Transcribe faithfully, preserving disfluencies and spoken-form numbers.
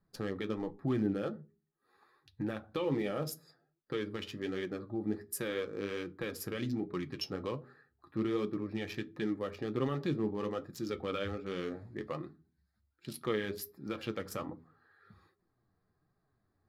są, jak wiadomo, płynne. Natomiast to jest właściwie no, jedna z głównych tez realizmu politycznego, który odróżnia się tym właśnie od romantyzmu, bo romantycy zakładają, że wie pan, wszystko jest zawsze tak samo.